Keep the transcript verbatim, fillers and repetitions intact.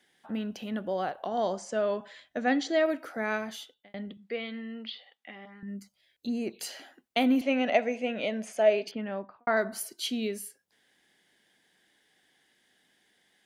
maintainable at all. So eventually I would crash and binge and eat anything and everything in sight, you know, carbs, cheese.